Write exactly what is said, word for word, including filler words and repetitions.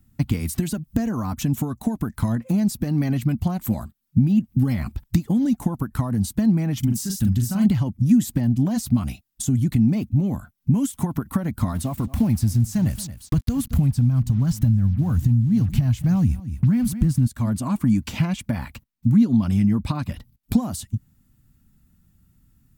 At Gates, there's a better option for a corporate card and spend management platform. Meet Ramp, the only corporate card and spend management system designed to help you spend less money so you can make more. Most corporate credit cards offer points as incentives, but those points amount to less than their worth in real cash value. Ramp's business cards offer you cash back, real money in your pocket. Plus,